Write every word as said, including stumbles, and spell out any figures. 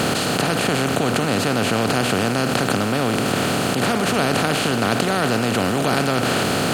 他确实过终点线的时候，他首先他他可能没有，你看不出来他是拿第二的那种。如果按照